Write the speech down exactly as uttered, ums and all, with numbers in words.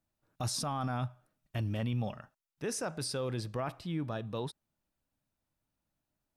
Asana, and many more. This episode is brought to you by Boast.